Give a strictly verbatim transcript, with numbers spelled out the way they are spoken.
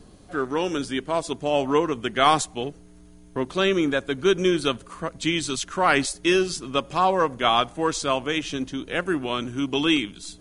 After Romans, the Apostle Paul wrote of the gospel, proclaiming that the good news of Jesus Christ is the power of God for salvation to everyone who believes.